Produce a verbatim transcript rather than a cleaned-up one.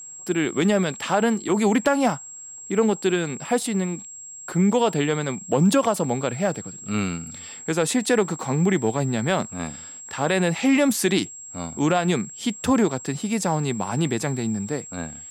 것들을 왜냐하면 다른 여기 우리 땅이야 이런 것들은 할 수 있는 근거가 되려면 먼저 가서 뭔가를 해야 되거든요. 음. 그래서 실제로 그 광물이 뭐가 있냐면 네. 달에는 헬륨 쓰리, 어. 우라늄, 히토류 같은 희귀 자원이 많이 매장돼 있는데 네.